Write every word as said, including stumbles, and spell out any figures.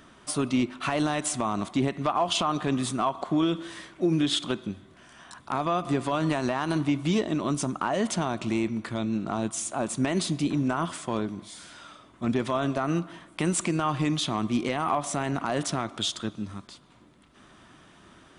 So die Highlights waren, auf die hätten wir auch schauen können, die sind auch cool, unbestritten. Aber wir wollen ja lernen, wie wir in unserem Alltag leben können, als, als Menschen, die ihm nachfolgen. Und wir wollen dann ganz genau hinschauen, wie er auch seinen Alltag bestritten hat.